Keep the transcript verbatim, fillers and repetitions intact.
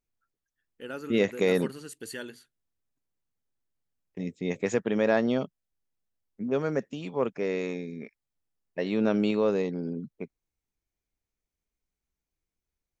Eras de, Sí, es de que las el- fuerzas especiales. sí, sí, es que ese primer año yo me metí porque hay un amigo del que